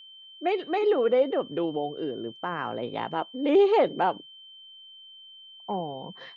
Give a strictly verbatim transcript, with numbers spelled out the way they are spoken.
ไม่ไม่รู้ได้แบบดูวงอื่นหรือเปล่าอะไรอย่างเงี้ยแบบลี่เห็นแบบอ๋อ